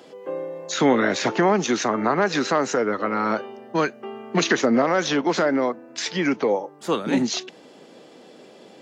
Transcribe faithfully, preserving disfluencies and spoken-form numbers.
そうね、酒まんじゅうさんななじゅうさんさいだから、も, もしかしたらななじゅうごさいの過ぎるとそうだね。